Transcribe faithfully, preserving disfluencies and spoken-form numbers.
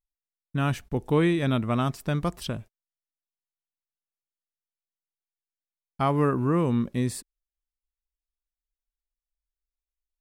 Náš pokoj je na dvanáctém patře. Our room is